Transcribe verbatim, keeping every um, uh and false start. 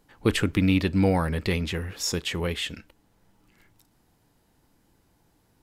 which would be needed more in a dangerous situation.